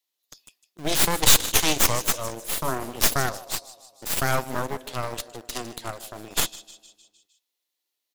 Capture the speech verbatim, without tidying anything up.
Refurbished train sets are formed as follows: the Froud motored cars or ten car formation.